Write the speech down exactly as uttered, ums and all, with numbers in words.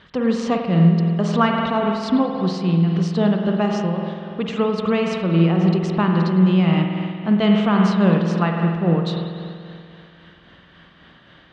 After a second, a slight cloud of smoke was seen at the stern of the vessel, which rose gracefully as it expanded in the air, and then Franz heard a slight report.